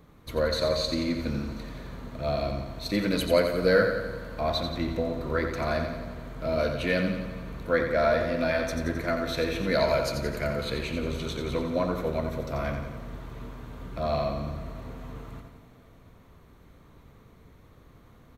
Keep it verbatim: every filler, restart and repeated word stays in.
That's where I saw Steve, and um, Steve and his wife were there. Awesome people, great time. Uh, Jim, great guy. He and I had some good conversation. We all had some good conversation. It was just, it was a wonderful, wonderful time. Um,